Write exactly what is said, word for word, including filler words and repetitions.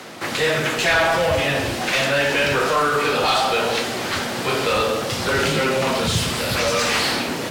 in California, and they've been referred to the hospital with the, there's, there's one that's